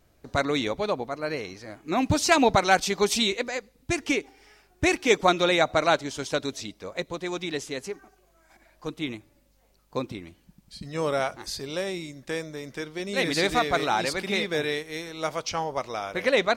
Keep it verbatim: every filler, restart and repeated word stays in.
Parlo io, poi dopo parla lei. Non possiamo parlarci così. E beh, perché, perché quando lei ha parlato io sono stato zitto? E potevo dire stia zitto. Continui, continui. Signora, ah. se lei intende intervenire, lei mi deve far parlare, iscrivere perché... e la facciamo parlare. Perché lei